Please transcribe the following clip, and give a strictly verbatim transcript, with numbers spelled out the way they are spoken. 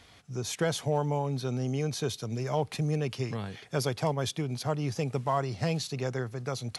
The stress hormones and the immune system, they all communicate. Right. As I tell my students, how do you think the body hangs together if it doesn't